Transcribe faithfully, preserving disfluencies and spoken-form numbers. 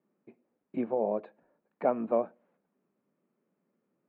i fod ganddo